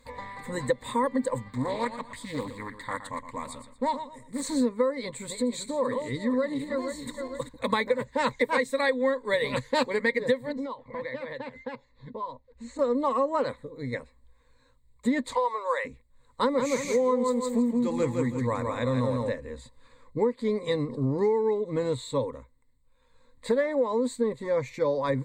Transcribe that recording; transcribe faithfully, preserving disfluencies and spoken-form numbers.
from the Department of Broad Appeal here at Car Talk Plaza. Well, this is a very interesting story. Are you ready for this? Am I gonna? If I said I weren't ready, would it make a difference? No. Okay, go ahead. Well, so, no, a letter we got. Dear Tom and Ray, I'm a Schwan's food delivery driver. I don't know what that is. Working in rural Minnesota. Today, while listening to your show, I